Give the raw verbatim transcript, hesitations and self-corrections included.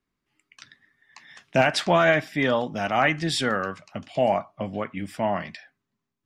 That's why I feel that I deserve a part of what you find.